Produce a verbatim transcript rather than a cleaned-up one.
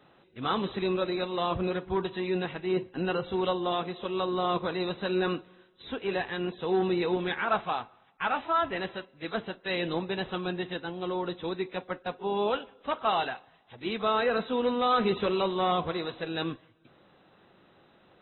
ഇമാം മുസ്ലിം റളിയല്ലാഹു അൻഹു റിപ്പോർട്ട് ചെയ്യുന്ന ഹദീസ് അന്ന റസൂലുള്ളാഹി സ്വല്ലല്ലാഹു അലൈഹി വസല്ലം സുഇല അൻ സൗമി യൗമി അറഫ, അറഫ ദിവസത്തെ നോമ്പിനെ സംബന്ധിച്ച് തങ്ങളോട് ചോദിക്കപ്പെട്ടപ്പോൾ ഫഖാല, ഹബീബായ റസൂലുള്ളാഹി സ്വല്ലല്ലാഹു അലൈഹി വസല്ലം